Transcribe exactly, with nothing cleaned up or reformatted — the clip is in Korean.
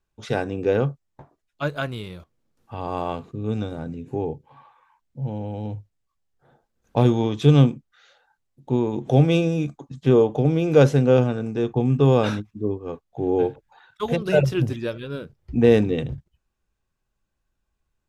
혹시 아닌가요? 아, 아니에요. 아, 그거는 아니고, 어, 아이고, 저는 그 곰이, 저 곰인가 생각하는데 곰도 아닌 것 네. 같고, 조금 더 힌트를 펜타곤, 드리자면은 네네.